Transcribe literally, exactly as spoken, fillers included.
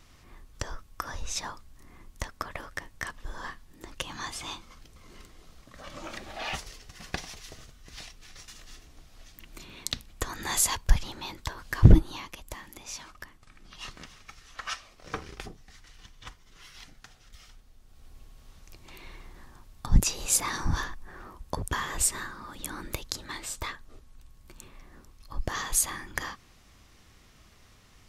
どっこいしょ。ところがカブは抜けません。どんなサプリメントをカブにあげたんでしょうか。おじいさんはおばあさんを呼んできました。おばあさんが